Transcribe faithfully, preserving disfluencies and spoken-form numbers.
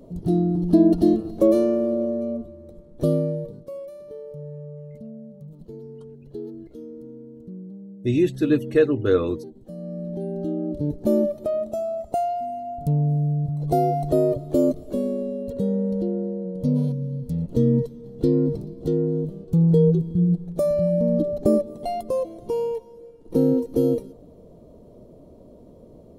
He used to lift kettlebells.